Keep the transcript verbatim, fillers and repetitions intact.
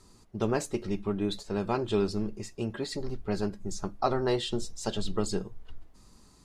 Domestically produced televangelism is increasingly present in some other nations, such as Brazil.